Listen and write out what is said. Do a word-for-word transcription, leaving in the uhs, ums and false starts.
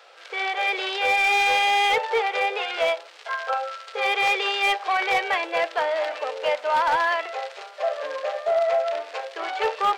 तेरे लिए तेरे लिए तेरे लिए खोले मैंने पलकों के द्वार, तुझको